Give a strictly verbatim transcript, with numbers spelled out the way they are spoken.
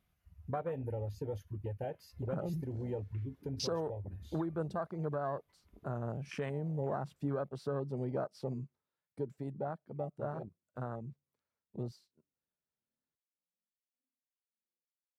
Va vendre les seves propietats i va um, distribuir el producte entre so els pobres. We've been talking about uh, shame the last few episodes, and we got some good feedback about that. Um, was